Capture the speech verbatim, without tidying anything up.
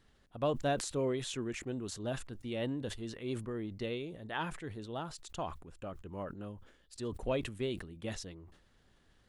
About that story, Sir Richmond was left at the end of his Avebury day, and after his last talk with Doctor Martineau, still quite vaguely guessing.